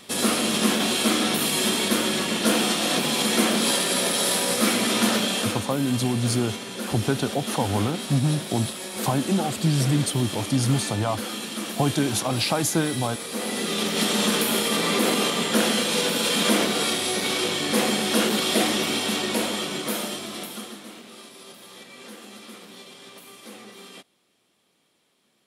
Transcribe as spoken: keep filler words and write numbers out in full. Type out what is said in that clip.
Wir verfallen in so diese komplette Opferrolle mhm. und fallen immer auf dieses Ding zurück, auf dieses Muster. Ja, heute ist alles scheiße, weil...